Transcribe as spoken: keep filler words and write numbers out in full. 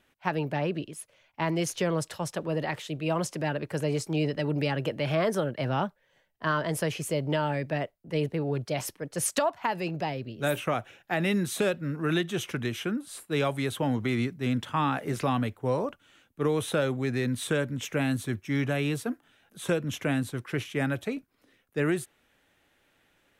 having babies. And this journalist tossed up whether to actually be honest about it because they just knew that they wouldn't be able to get their hands on it ever. Uh, and so she said no, but these people were desperate to stop having babies. That's right. And in certain religious traditions, the obvious one would be the, the entire Islamic world, but also within certain strands of Judaism, certain strands of Christianity, there is